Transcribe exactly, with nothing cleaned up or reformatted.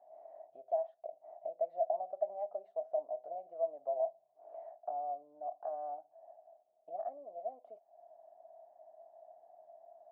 je ťažké. Hej, takže ono to tak nejako išlo so mnou, to niekde vo mne bolo. Um, no a ja ani neviem, či